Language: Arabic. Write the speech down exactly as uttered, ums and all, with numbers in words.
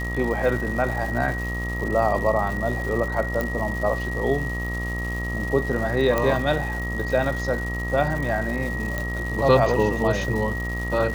في بحيرة الملح هناك كلها عبارة عن ملح. بيقولك حتى انت لو متعرفش تعوم من كتر ما هي فيها ملح بتلاقي نفسك فاهم يعني ايه بتطفو في وش المية.